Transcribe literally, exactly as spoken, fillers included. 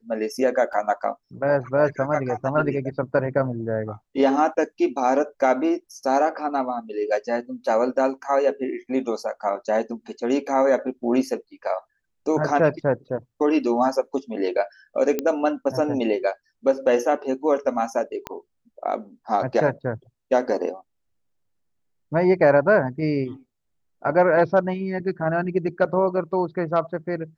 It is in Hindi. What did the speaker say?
मलेशिया का खाना खाओ। बस बस अमेरिका समझ का गए खाना समझ गए कि मिलेगा। सब तरह का मिल जाएगा। यहाँ तक कि भारत का भी सारा खाना वहां मिलेगा, चाहे तुम चावल दाल खाओ या फिर इडली डोसा खाओ, चाहे तुम खिचड़ी खाओ या फिर पूरी सब्जी खाओ। तो अच्छा खाने की अच्छा अच्छा। थोड़ी दो, वहां सब कुछ मिलेगा और एकदम मन पसंद अच्छा मिलेगा। बस पैसा फेंको और तमाशा देखो। अब हाँ, क्या अच्छा अच्छा। क्या कर रहे हो? मैं ये कह रहा था कि अगर ऐसा नहीं है कि खाने वाने की दिक्कत हो, अगर तो उसके हिसाब से फिर